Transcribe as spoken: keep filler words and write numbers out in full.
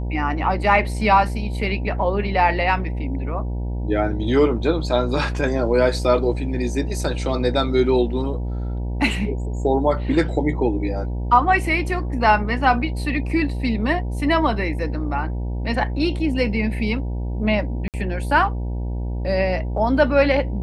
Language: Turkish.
Yani acayip siyasi içerikli, ağır ilerleyen bir filmdir o. Yani biliyorum canım, sen zaten yani o yaşlarda o filmleri izlediysen şu an neden böyle olduğunu sormak bile komik olur yani. Ama şey çok güzel. Mesela bir sürü kült filmi sinemada izledim ben. Mesela ilk izlediğim film düşünürsem e, onda böyle